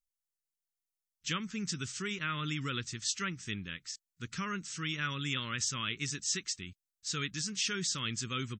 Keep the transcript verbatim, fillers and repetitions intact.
Jumping to the three-hourly relative strength index, the current three-hourly R S I is at sixty, so it doesn't show signs of overbought